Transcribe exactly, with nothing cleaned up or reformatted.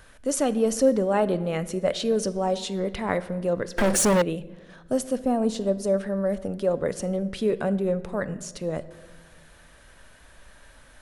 This idea so delighted Nancy that she was obliged to retire from Gilbert's proximity, lest the family should observe her mirth in Gilbert's and impute undue importance to it.